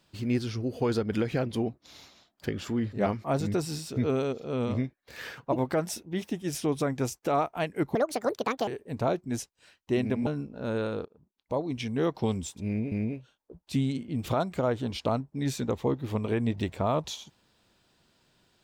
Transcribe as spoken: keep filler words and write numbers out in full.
chinesische Hochhäuser mit Löchern, so Feng Shui. Ja, ja. Also das ist, äh, äh, mhm. aber ganz wichtig ist sozusagen, dass da ein ökologischer Grundgedanke enthalten ist, der in der mhm. äh, Bauingenieurkunst, mhm. die in Frankreich entstanden ist, in der Folge von René Descartes,